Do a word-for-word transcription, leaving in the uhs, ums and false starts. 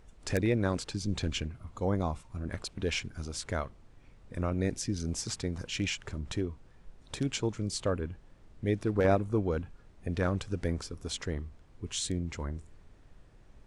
Teddy announced his intention of going off on an expedition as a scout, and on Nancy's insisting that she should come too, the two children started, made their way out of the wood, and down to the banks of the stream, which soon joined